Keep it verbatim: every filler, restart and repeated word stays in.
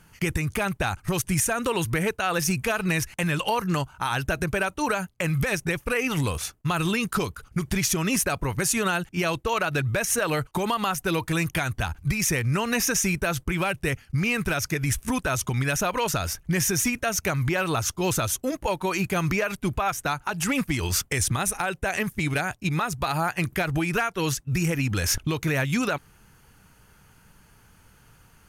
que te encanta rostizando los vegetales y carnes en el horno a alta temperatura en vez de freírlos. Marlene Cook, nutricionista profesional y autora del bestseller Coma Más de lo que le encanta, dice: no necesitas privarte mientras que disfrutas comidas sabrosas. Necesitas cambiar las cosas un poco y cambiar tu pasta a Dreamfields. Es más alta en fibra y más baja en carbohidratos digeribles, lo que le ayuda